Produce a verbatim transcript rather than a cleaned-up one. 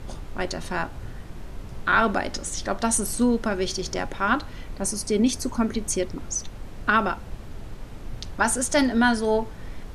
weiter verarbeitest. Ich glaube, das ist super wichtig, der Part, dass du es dir nicht zu kompliziert machst. Aber was ist denn immer so